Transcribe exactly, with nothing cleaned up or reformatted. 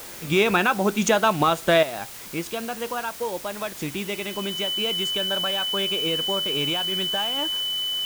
Game है ना बहुत ही ज़्यादा मस्त है। इसके अंदर देखो यार आपको ओपन वर्ल्ड सिटी देखने को मिल जाती है, जिसके अंदर भाई आपको एक एयरपोर्ट एरिया भी मिलता है